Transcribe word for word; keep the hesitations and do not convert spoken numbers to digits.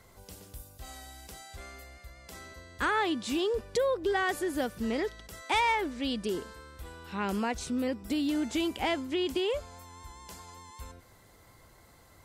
I drink two glasses of milk every day. How much milk do you drink every day?